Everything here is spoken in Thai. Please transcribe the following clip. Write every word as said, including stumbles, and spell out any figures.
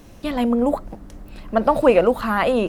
นี่อะไรมึงลูกมันต้องคุยกับลูกค้าอีก